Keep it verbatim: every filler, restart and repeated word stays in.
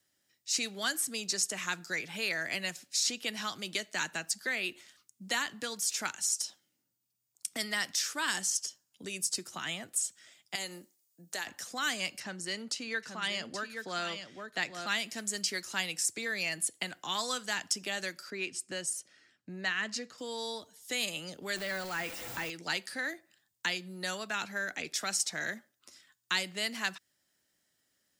She wants me just to have great hair. And if she can help me get that, that's great. That builds trust. And that trust leads to clients. And that client comes into your client, into workflow, your client workflow. That client comes into your client experience. And all of that together creates this magical thing where they're like, I like her. I know about her. I trust her. I then have